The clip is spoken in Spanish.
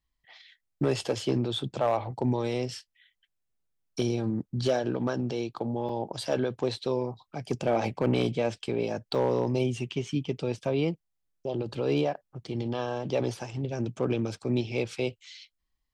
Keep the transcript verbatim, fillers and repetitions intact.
no está haciendo su trabajo como es. Eh, ya lo mandé como, o sea, lo he puesto a que trabaje con ellas, que vea todo, me dice que sí, que todo está bien. Y al otro día no tiene nada, ya me está generando problemas con mi jefe.